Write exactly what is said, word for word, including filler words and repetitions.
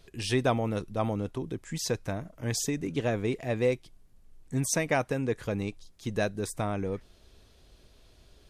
j'ai dans mon, dans mon auto depuis ce temps un C D gravé avec une cinquantaine de chroniques qui datent de ce temps-là.